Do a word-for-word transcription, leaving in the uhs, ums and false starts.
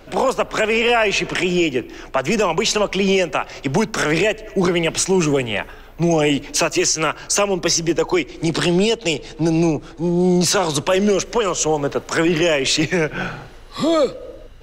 Просто проверяющий приедет под видом обычного клиента и будет проверять уровень обслуживания. Ну, и, соответственно, сам он по себе такой неприметный, ну, не сразу поймешь, понял, что он этот проверяющий.